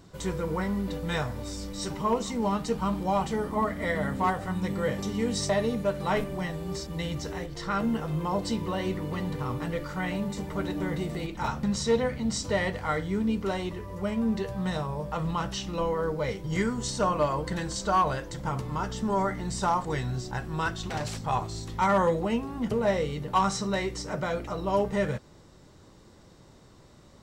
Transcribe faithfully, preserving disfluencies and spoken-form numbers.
to the windmills. Suppose you want to pump water or air far from the grid. To use steady but light winds needs a ton of multi-blade wind pump and a crane to put it thirty feet up. Consider instead our uni-blade winged mill of much lower weight. You solo can install it to pump much more in soft winds at much less cost. Our wing blade oscillates about a low pivot.